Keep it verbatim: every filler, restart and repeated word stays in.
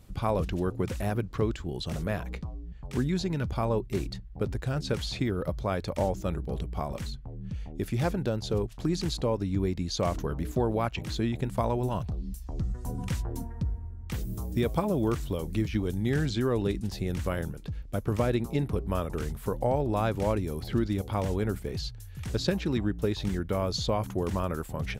Apollo to work with Avid Pro Tools on a Mac. We're using an Apollo eight, but the concepts here apply to all Thunderbolt Apollos. If you haven't done so, please install the U A D software before watching so you can follow along. The Apollo workflow gives you a near-zero latency environment by providing input monitoring for all live audio through the Apollo interface, essentially replacing your D A W's software monitor function.